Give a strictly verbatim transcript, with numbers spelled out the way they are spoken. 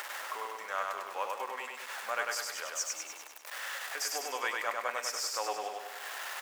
Koordinátor platformy Marek Smižanský. Heslom novej kampane sa stalo